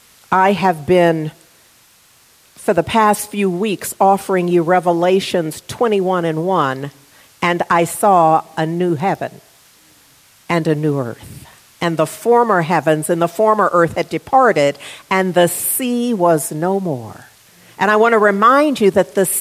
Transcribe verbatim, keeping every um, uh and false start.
I have been, for the past few weeks, offering you Revelations twenty-one and one, and I saw a new heaven and a new earth. And the former heavens and the former earth had departed, and the sea was no more. And I want to remind you that the